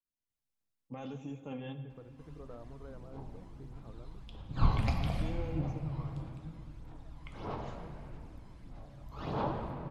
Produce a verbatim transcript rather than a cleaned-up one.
Vale, sí, está bien. ¿Te parece si programamos la llamada después? ¿Seguimos hablando? Sí, sí, sí.